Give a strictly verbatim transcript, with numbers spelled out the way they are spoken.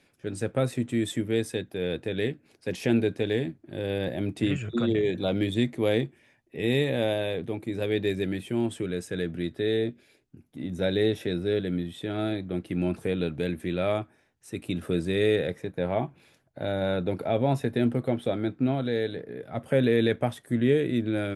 Je ne sais pas si tu suivais cette euh, télé, cette chaîne de télé, euh, Oui, M T V, je connais. euh, de la musique, ouais. Et euh, donc, ils avaient des émissions sur les célébrités. Ils allaient chez eux, les musiciens, donc ils montraient leur belle villa, ce qu'ils faisaient, et cetera. Euh, donc, avant, c'était un peu comme ça. Maintenant, les, les- après, les, les particuliers, ils, euh,